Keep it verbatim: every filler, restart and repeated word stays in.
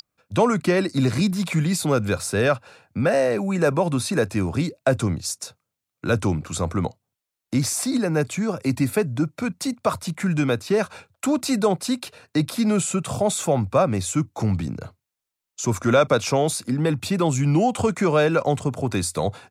dans lequel il ridiculise son adversaire, mais où il aborde aussi la théorie atomiste. L'atome, tout simplement. Et si la nature était faite de petites particules de matière, toutes identiques et qui ne se transforment pas mais se combinent. Sauf que là, pas de chance, il met le pied dans une autre querelle entre protestants